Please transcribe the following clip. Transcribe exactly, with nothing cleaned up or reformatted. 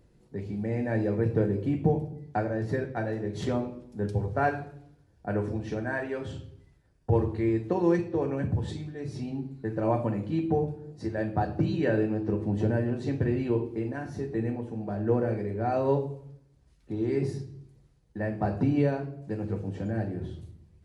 de Jimena y el resto del equipo, agradecer a la dirección del portal, a los funcionarios, porque todo esto no es posible sin el trabajo en equipo, sin la empatía de nuestros funcionarios. Yo siempre digo, en A C E tenemos un valor agregado que es la empatía de nuestros funcionarios.